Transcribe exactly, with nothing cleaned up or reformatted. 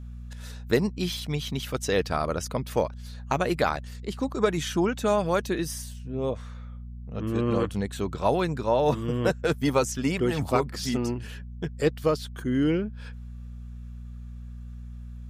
Wenn ich mich nicht verzählt habe, das kommt vor. Aber egal. Ich gucke über die Schulter. Heute ist, ja, das mm. wird heute nicht so grau in grau, mm. wie wir es lieben im Ruhrgebiet. Etwas kühl.